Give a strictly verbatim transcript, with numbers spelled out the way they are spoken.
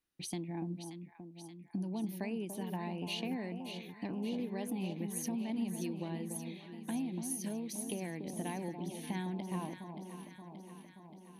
syndrome. And the one phrase that I shared that really resonated with so many of you was, I am so scared that I will be found out.